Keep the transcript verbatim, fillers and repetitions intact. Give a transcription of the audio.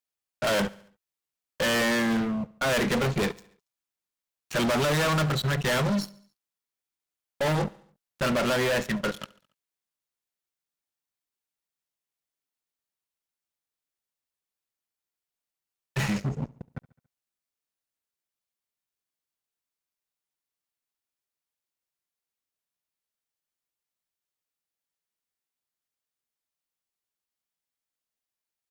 A ver, eh, a ver, ¿qué prefieres? ¿Salvar la vida de una persona que amas o salvar la vida de cien personas?